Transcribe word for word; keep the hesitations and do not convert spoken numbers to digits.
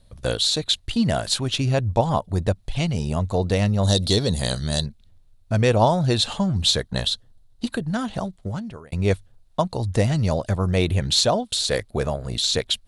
of the six peanuts which he had bought with the penny Uncle Daniel had given him, and amid all his homesickness, he could not help wondering if Uncle Daniel ever made himself sick with only six